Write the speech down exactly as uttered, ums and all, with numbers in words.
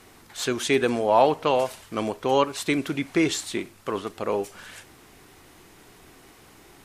Se usedemo v avto, na motor, s tem tudi pešci pravzaprav